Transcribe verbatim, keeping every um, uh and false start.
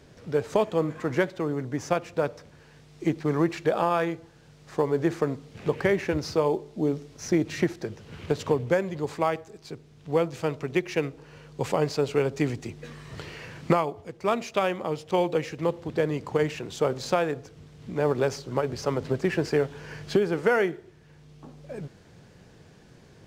The photon trajectory will be such that it will reach the eye from a different location, so we'll see it shifted. That's called bending of light. It's a well-defined prediction of Einstein's relativity. Now, at lunchtime, I was told I should not put any equations, so I decided, nevertheless, there might be some mathematicians here. So here's a very